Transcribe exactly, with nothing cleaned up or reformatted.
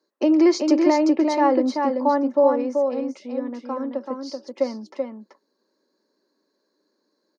English declined to challenge the convoy's entry on account of its strength.